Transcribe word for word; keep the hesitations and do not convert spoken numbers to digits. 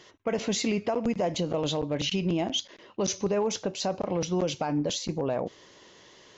Per a facilitar el buidatge de les albergínies, les podeu escapçar per les dues bandes si voleu.